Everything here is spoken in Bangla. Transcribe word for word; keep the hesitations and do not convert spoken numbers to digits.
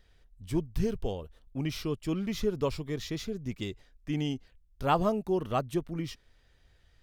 যুদ্ধের পর উনিশশো চল্লিশের দশকের শেষের দিকে তিনি ট্রাভাঙ্কোর রাজ্য পুলিশ